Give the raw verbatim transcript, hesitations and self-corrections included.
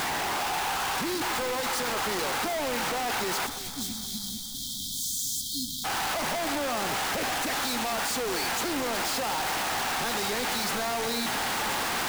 Heat to right center field. Going back is a home run. Hideki Matsui. Two-run shot. And the Yankees now lead